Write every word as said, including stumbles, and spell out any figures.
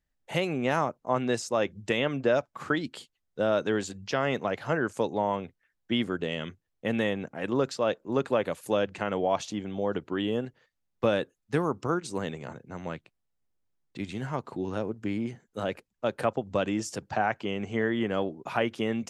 hanging out on this like dammed up creek. Uh, there was a giant, like hundred foot long beaver dam. And then it looks like, looked like a flood kind of washed even more debris in, but there were birds landing on it. And I'm like, dude, you know how cool that would be? Like a couple buddies to pack in here, you know, hike in